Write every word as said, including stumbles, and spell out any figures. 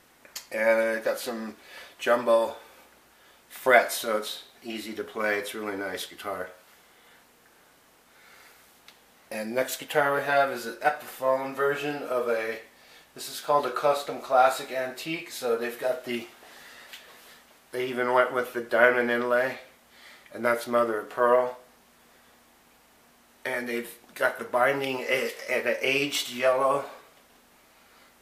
And it got some jumbo frets, so it's easy to play. It's a really nice guitar. And next guitar we have is an Epiphone version of a, this is called a Custom Classic Antique. So they've got the, they even went with the diamond inlay, and that's mother of pearl. And they've got the binding at an aged yellow.